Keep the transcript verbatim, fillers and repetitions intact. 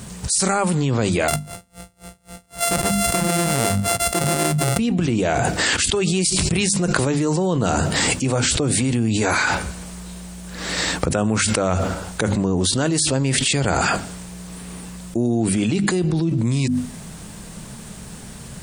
сравнивая Библия, что есть признак Вавилона и во что верю я. Потому что, как мы узнали с вами вчера, у великой блудницы